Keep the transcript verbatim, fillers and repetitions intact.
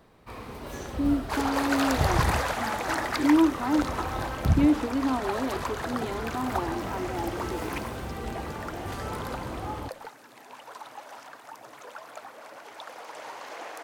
七八月，因为还因为实际上我也是今年刚来安排的这个。